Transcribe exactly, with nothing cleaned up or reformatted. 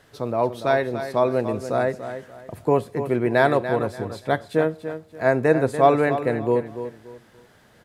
on the outside and solvent inside. Of course, it will be nanoporous in structure, and then the solvent can go